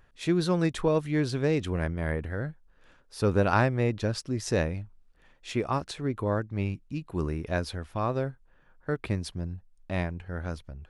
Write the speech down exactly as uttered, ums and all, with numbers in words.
She was only twelve years of age when I married her, so that I may justly say, she ought to regard me equally as her father, her kinsman, and her husband.